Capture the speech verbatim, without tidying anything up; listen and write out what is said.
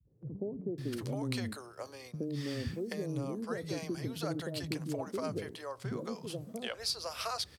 Or kicker, I mean, in uh, pregame, he was out there kicking forty-five, fifty-yard field goals. Yep. This is a high school.